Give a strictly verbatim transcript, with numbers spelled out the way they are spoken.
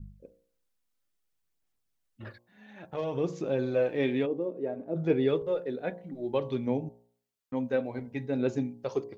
هو بُص ال الرياضة يعني قبل الرياضة الأكل وبرضه النوم، النوم ده مهم جدًا لازم تاخد